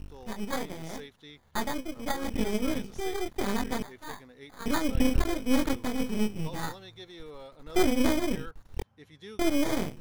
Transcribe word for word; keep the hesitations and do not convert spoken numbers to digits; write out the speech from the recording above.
safety. Uh, safety. They've taken an eight percent. Also, let me give you uh, another tip here. If you do